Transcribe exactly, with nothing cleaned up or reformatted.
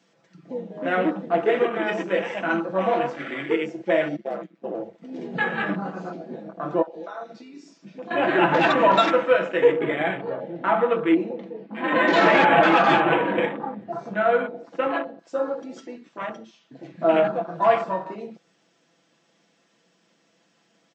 Now, I gave up this list, and if I'm honest with you, it is very, very poor. I've got Mounties. Come on, that's the first thing, yeah. Avril Lavigne. No, some, some of you speak French. Uh, ice hockey.